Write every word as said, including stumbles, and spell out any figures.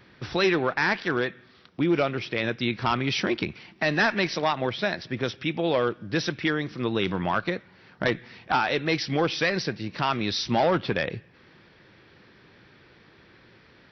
inflated were accurate, we would understand that the economy is shrinking. And that makes a lot more sense because people are disappearing from the labor market, right? Uh, it makes more sense that the economy is smaller today